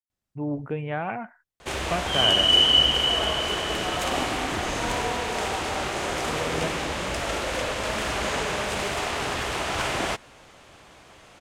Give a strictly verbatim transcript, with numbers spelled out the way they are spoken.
do ganhar com a cara.